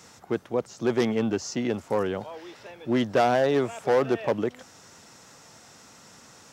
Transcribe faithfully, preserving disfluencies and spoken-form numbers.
with what's living in the sea in Forillon. We dive for the public.